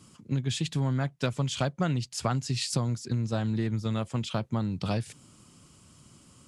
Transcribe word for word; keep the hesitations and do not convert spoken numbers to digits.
eine Geschichte, wo man merkt, davon schreibt man nicht zwanzig Songs in seinem Leben, sondern davon schreibt man drei.